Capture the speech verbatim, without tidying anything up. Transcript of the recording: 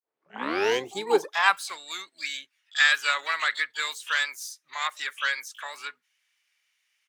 And he was absolutely, as uh, one of my good Bills friends, Mafia friends, calls it,